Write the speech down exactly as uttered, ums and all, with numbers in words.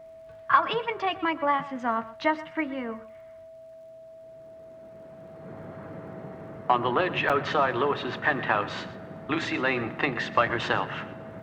I'll even take my glasses off just for you. On the ledge outside Lois's penthouse, Lucy Lane thinks by herself.